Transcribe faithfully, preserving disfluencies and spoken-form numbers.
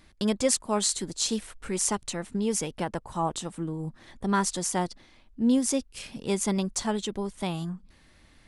In a discourse to the chief preceptor of music at the court of Lu, the master said, "Music is an intelligible thing.